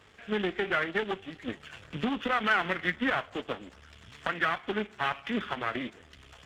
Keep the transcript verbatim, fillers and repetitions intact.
में लेके जाएंगे वो जीत लेंगे। दूसरा मैं अमरजीत जी आपको कहूँ, पंजाब पुलिस आपकी हमारी है।